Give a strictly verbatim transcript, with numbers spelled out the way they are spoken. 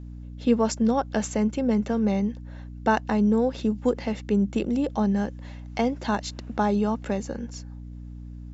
He was not A sentimental man, but I know he would have been deeply honoured and touched by your presence.